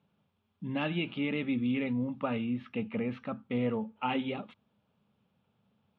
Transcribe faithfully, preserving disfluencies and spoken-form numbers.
Nadie quiere vivir en un país que crezca pero haya